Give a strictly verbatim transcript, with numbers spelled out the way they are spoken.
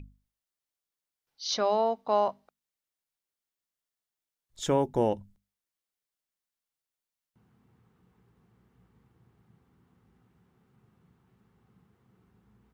証拠、証拠。